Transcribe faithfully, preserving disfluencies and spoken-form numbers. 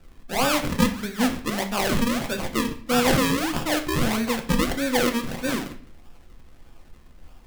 Why is this resistant to high frequency? Well, it is taking on the frequency.